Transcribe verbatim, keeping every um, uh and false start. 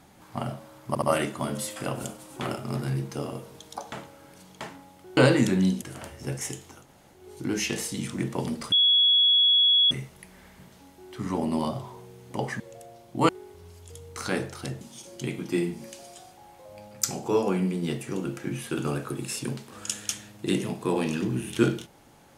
Voilà. Bah, elle est quand même superbe. Voilà, dans un état... Voilà les amis, ils acceptent. Le châssis, je voulais pas montrer. Toujours noir. Porsche. Ouais. Très très. Mais écoutez, encore une miniature de plus dans la collection. Et encore une loose de